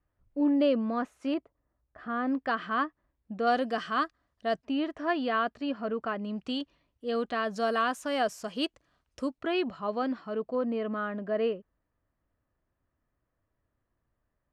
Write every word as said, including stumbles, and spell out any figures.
उनले मस्जिद, खानकाह, दरगाह र तीर्थयात्रीहरूका निम्ति एउटा जलाशयसहित थुप्रै भवनहरूको निर्माण गरे।